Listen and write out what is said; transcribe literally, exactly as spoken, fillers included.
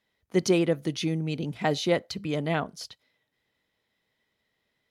The date of the June meeting has yet to be announced.